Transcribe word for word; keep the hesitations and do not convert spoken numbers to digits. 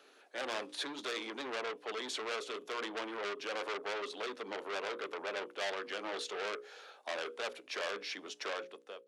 And on Tuesday evening, Red Oak police arrested thirty-one-year-old Jennifer Rose Latham of Red Oak at the Red Oak Dollar General Store on a theft charge. She was charged with theft.